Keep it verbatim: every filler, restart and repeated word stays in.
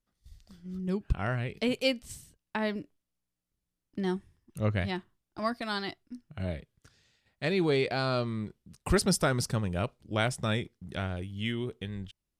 Nope. All right. It, it's I'm no. Okay. Yeah, I'm working on it. All right. Anyway, um, Christmas time is coming up. Last night, uh, you and